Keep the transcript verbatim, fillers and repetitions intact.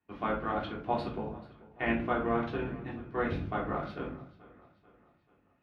vibrato possible, hand vibrato and breath vibrato.